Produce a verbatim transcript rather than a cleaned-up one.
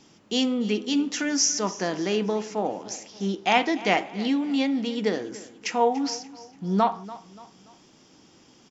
In the interest of the labour force, he added that union leaders chose not